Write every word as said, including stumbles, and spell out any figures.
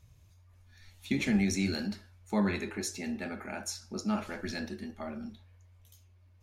Future New Zealand, formerly the Christian Democrats, was not represented in Parliament.